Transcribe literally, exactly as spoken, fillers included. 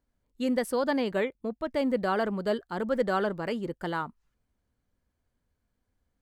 இந்த சோதனைகள் முப்பத்தைந்து டாலர் முதல் அறுபது டாலர் வரை இருக்கலாம்.